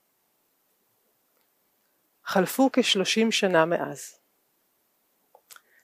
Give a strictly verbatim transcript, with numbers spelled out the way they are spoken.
חלפו כשלושים שנה מאז.